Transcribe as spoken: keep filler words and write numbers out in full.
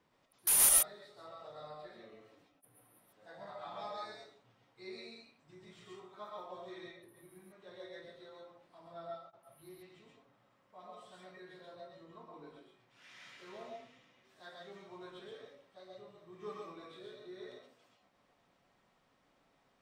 এখন আমাদের এই যদি সুরক্ষা বাবদে বিভিন্ন জায়গায় গেছে, যেমন আমরা গিয়ে কিছু মানুষ স্যানিটাইজেশনের জন্য বলেছে এবং একজন বলেছে, একজন দুজন বলেছে যে